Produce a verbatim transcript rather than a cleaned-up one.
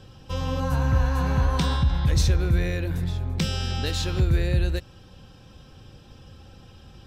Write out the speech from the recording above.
Deixa beber, deixa beber.